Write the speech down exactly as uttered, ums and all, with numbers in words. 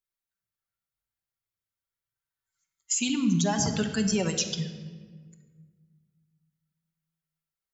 Фильм «В джазе только девочки».